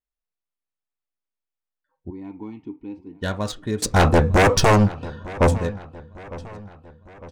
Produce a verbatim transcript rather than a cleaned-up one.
We are going to place the JavaScripts at the bottom of the